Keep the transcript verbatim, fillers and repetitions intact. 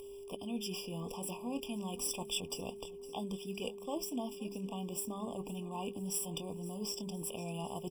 The energy field has a hurricane-like structure to it, and if you get close enough, you can find a small opening right in the center of the most intense area of it.